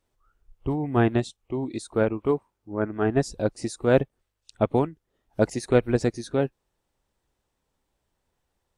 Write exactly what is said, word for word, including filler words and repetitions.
to minus two square root of one minus x square upon x square plus x square